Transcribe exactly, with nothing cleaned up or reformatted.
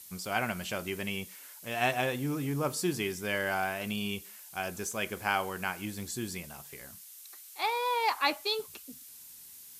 So I don't know, Michelle, do you have any, uh, uh, you you love Susie. Is there uh, any uh, dislike of how we're not using Susie enough here? Eh, I think